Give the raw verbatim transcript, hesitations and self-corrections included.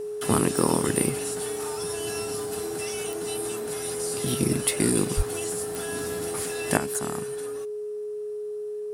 Want to go over to YouTube dot com.